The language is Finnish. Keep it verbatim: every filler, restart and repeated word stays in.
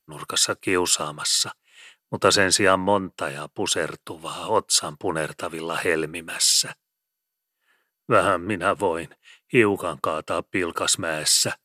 nurkassa kiusaamassa, mutta sen sijaan monta ja pusertuvaa otsan punertavilla helmimässä. Vähän minä voin hiukan kaataa Pilkasmäessä,